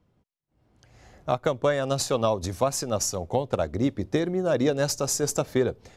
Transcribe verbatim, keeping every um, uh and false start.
A campanha nacional de vacinação contra a gripe terminaria nesta sexta-feira.